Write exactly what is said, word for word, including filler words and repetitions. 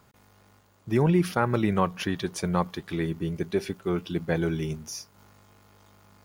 The only family not treated synoptically being the difficult libellulines.